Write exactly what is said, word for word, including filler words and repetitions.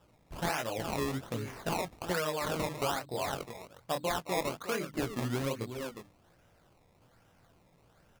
Paddle owns some South Carolina Blackwater. A Blackwater Creek, if you will,